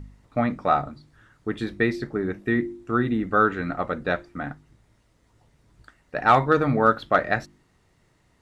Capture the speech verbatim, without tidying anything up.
point clouds, which is basically the three D version of a depth map. The algorithm works by estimating